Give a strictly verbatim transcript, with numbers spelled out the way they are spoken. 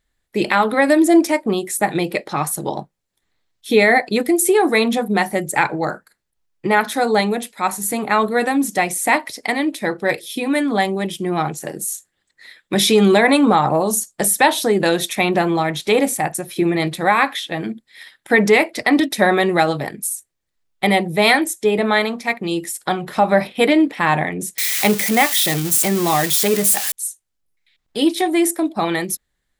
the algorithms and techniques that make it possible. Here, you can see a range of methods at work. Natural language processing algorithms dissect and interpret human language nuances. Machine learning models, especially those trained on large data sets of human interaction, predict and determine relevance. And advanced data mining techniques uncover hidden patterns and connections in large data sets. Each of these components